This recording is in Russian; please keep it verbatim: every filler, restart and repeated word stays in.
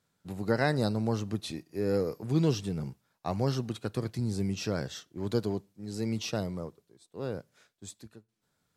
выгорание, оно может быть э, вынужденным, а может быть, которое ты не замечаешь. И вот это вот незамечаемая вот эта история. То есть ты как